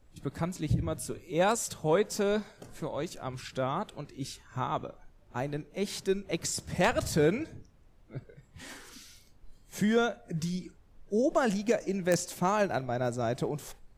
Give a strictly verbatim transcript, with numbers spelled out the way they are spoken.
Ich bekanntlich immer zuerst heute für euch am Start und ich habe einen echten Experten für die Oberliga in Westfalen an meiner Seite und